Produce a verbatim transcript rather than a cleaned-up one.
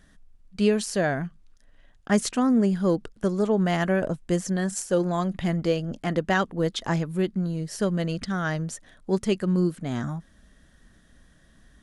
Dear Sir, I strongly hope the little matter of business so long pending and about which I have written you so many times will take a move now.